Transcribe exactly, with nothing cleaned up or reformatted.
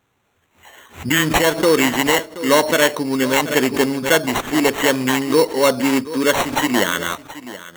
Di incerta origine, l'opera è comunemente ritenuta di stile fiammingo o addirittura siciliana.